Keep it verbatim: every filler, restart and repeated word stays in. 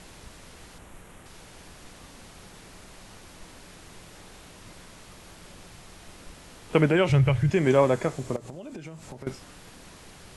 Putain, mais d'ailleurs, je viens de percuter, mais là, la carte, on peut la commander déjà, en fait.